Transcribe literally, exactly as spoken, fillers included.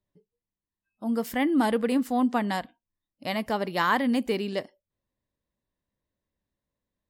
உங்க ஃப்ரெண்ட் மறுபடியும் ஃபோன் பண்ணார். எனக்கு அவர் யாருன்னே தெரியல.